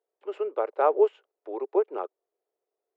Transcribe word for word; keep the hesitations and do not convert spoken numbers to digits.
سُنٛد برتاو اوس پوٗرٕ پٲٹھۍ ناقابل